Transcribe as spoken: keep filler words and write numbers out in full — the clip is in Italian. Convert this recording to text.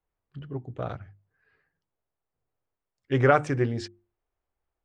Non ti preoccupare. E grazie dell'ins